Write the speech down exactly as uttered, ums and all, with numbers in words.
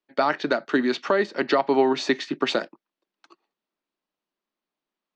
back to that previous price, a drop of over sixty percent.